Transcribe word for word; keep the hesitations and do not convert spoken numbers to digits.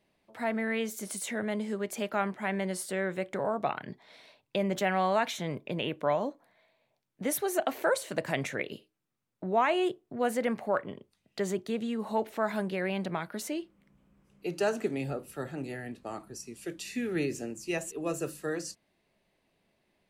primaries to determine who would take on Prime Minister Viktor Orban in the general election in April. This was a first for the country. Why was it important? Does it give you hope for Hungarian democracy? It does give me hope for Hungarian democracy for two reasons. Yes, it was a first.